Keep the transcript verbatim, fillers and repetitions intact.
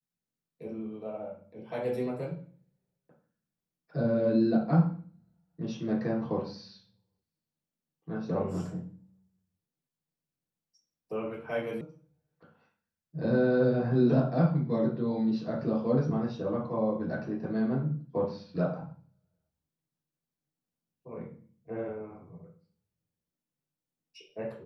ال- الحاجة دي مكان؟ أه لا، مش مكان خالص، ملهاش دعوة ماشي. بالمكان. طب الحاجة دي أه لا، برضو مش أكلة خالص، ملهاش علاقة بالأكل تماما خالص، لا. طيب آه، مش أكل